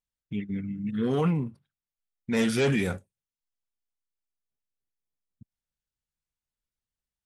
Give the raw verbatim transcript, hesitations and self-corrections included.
النون. نيجيريا.